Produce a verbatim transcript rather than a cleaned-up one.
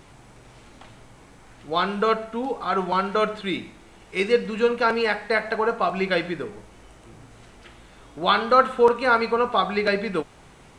One dot two আর one dot three এদের দুজনকে আমি একটা একটা করে পাবলিক আইপি দেবো। ওয়ান ডট ফোরকে আমি কোনো পাবলিক আইপি দেবো